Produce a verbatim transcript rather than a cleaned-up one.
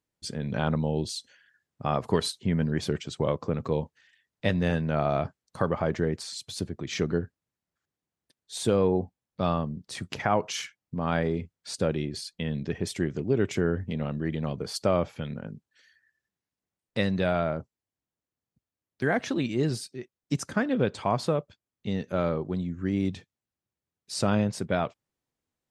in animals, uh, of course, human research as well, clinical, and then uh, carbohydrates, specifically sugar. So um, to couch my studies in the history of the literature, you know, I'm reading all this stuff, and and and uh, there actually is. It's kind of a toss-up in, uh, when you read science about